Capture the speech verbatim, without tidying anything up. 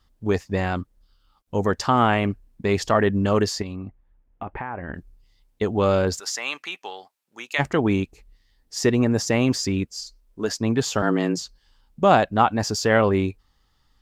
with them, over time, they started noticing a pattern. It was the same people week after week, sitting in the same seats, listening to sermons, but not necessarily